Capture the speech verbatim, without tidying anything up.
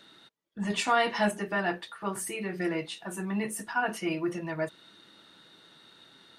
The tribe has developed Quilceda village as a municipality within the reservation.